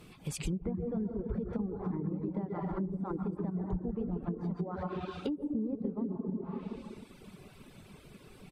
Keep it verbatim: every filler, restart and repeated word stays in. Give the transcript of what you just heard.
Est-ce qu'une personne peut prétendre à un héritage en fournissant un testament trouvé dans un tiroir et signé devant des témoins?